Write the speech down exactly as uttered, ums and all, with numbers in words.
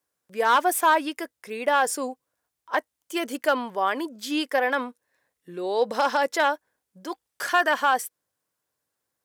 व्यावसायिकक्रीडासु अत्यधिकं वाणिज्यीकरणं, लोभः च दुःखदः अस्ति।